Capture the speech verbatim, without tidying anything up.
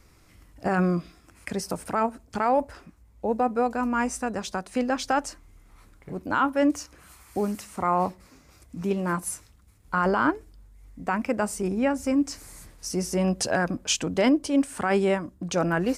Ähm, Christoph Traub, Oberbürgermeister der Stadt Filderstadt. Okay. Guten Abend. Und Frau Dilnaz Alan. Danke, dass Sie hier sind. Sie sind ähm, Studentin, freie Journalistin.